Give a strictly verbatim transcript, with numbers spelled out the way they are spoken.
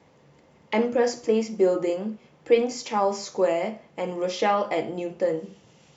Empress Place Building Prince Charles Square and Rochelle at Newton